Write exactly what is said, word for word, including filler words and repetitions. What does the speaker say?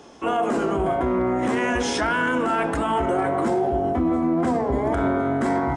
Lovers in a